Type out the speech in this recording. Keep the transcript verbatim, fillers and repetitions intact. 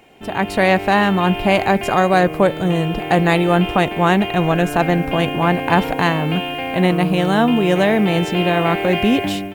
To X-Ray F M on K X R Y Portland at ninety-one point one and one oh seven point one F M. And in Nehalem, Wheeler, Manzanita, Rockaway Beach